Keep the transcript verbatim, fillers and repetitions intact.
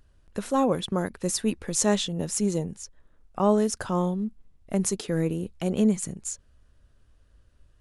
The flowers mark the sweet procession of seasons. All is calm and security and innocence.